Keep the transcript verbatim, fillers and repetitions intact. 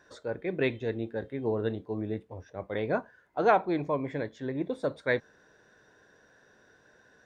करके break journey करके Govardhan eco village पहुंचना पड़ेगा। अगर आपको इन्फॉर्मेशन अच्छी लगी तो सब्सक्राइब